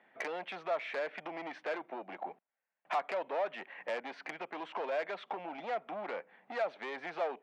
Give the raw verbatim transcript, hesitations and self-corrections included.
Antes da chefe do Ministério Público. Raquel Dodge é descrita pelos colegas como linha dura e às vezes